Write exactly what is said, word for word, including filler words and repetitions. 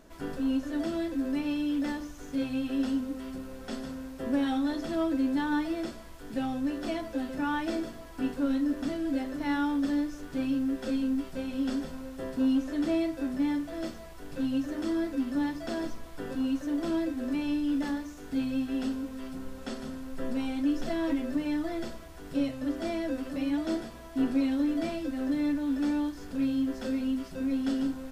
He's the one who made us sing. Well, there's no denying, though we kept on trying, we couldn't do that fabulous thing, thing, thing. He's the man from Memphis, he's the one who blessed us, he's the one who made us sing. When he started wailing, it was never failing, he really made the little girl scream, scream, scream.